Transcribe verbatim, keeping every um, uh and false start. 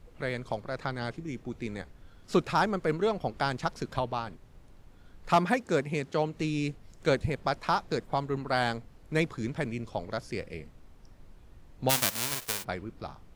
เรนของประธานาธิบดีปูตินเนี่ยสุดท้ายมันเป็นเรื่องของการชักศึกเข้าบ้านทำให้เกิดเหตุโจมตีเกิดเหตุปะทะเกิดความรุนแรงในผืนแผ่นดินของรัสเซียเองมองแบบนี้มันเกินไปหรือเปล่า